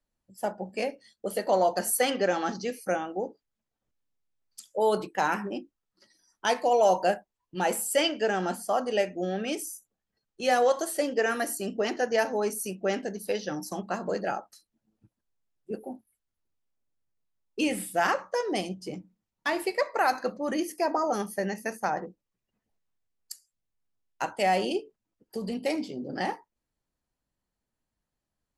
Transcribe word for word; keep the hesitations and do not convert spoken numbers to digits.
Sabe por quê? Você coloca cem gramas de frango ou de carne, aí coloca mais cem gramas só de legumes e a outra cem gramas, cinquenta de arroz, cinquenta de feijão, são carboidratos. Viu? Exatamente. Aí fica prática, por isso que a balança é necessária. Até aí, tudo entendido, né?